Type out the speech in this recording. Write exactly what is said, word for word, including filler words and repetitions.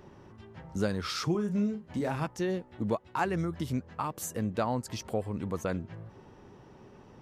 seine Schulden, die er hatte, über alle möglichen Ups and Downs gesprochen, über sein